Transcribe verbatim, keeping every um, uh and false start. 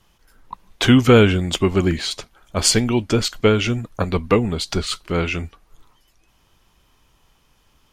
Two versions were released, a single disc version and a bonus disc version.